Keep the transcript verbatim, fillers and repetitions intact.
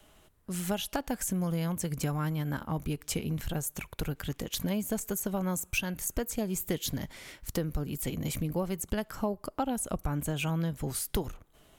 W warsztatach symulujących działania na obiekcie infrastruktury krytycznej zastosowano sprzęt specjalistyczny, w tym policyjny śmigłowiec Black Hawk oraz opancerzony wóz T U R.